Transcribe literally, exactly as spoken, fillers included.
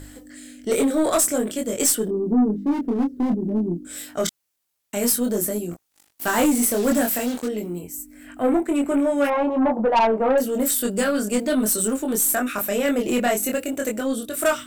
لان هو اصلا كده اسود من جوه، او حياه سودا زيه، فعايز يسودها في عين كل الناس. او ممكن يكون هو يعني مقبل على الجواز ونفسه يتجوز جدا بس ظروفه مش سامحه، فيعمل ايه بقى؟ يسيبك انت تتجوز وتفرح؟